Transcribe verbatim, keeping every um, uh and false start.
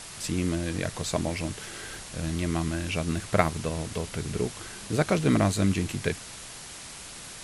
my jako samorząd nie mamy żadnych praw do, do tych dróg. Za każdym razem dzięki tej